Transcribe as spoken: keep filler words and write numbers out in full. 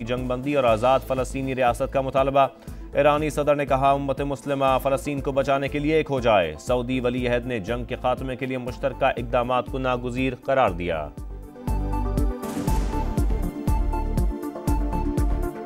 जंगबंदी और आज़ाद फ़लस्तीनी रियासत का मुतालबा। ईरानी सदर ने कहा उम्मत मुस्लिमा फ़लस्तीन को बचाने के लिए एक हो जाए। सऊदी वली अहद ने जंग के खात्मे के लिए मुश्तरका इक़दामात को नागुज़ीर करार दिया।